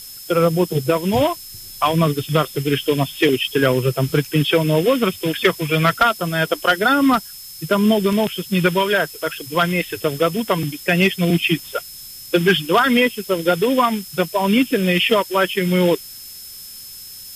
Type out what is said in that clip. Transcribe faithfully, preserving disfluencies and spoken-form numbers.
которые работают давно, а у нас государство говорит, что у нас все учителя уже там предпенсионного возраста, у всех уже накатана эта программа, и там много новшеств не добавляется, так что два месяца в году там бесконечно учиться. То бишь два месяца в году вам дополнительно еще оплачиваемый отпуск.